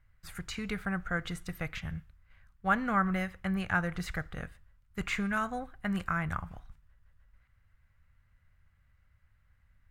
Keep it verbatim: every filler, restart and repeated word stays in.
for two different approaches to fiction, one normative and the other descriptive, the true novel and the I novel.